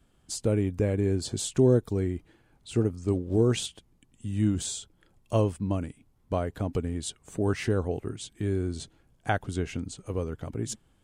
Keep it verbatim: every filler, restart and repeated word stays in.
studied that is historically sort of the worst use of money by companies for shareholders is acquisitions of other companies.